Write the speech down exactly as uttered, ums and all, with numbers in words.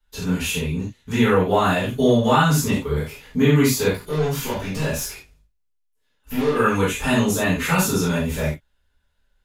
to the machine via a wired or wireless network, memory stick or floppy disk. The order in which panels and trusses are manufactured